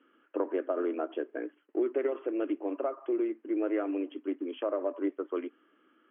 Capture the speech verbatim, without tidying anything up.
proprietarului în acest sens. Ulterior semnării contractului, Primăria Municipiului Timișoara va trebui să solicite